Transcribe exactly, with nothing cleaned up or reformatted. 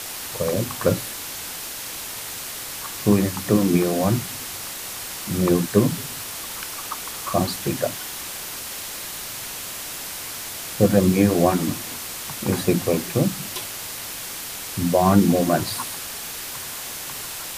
square plus two into mu one mu two cos theta. So the mu one is equal to bond moments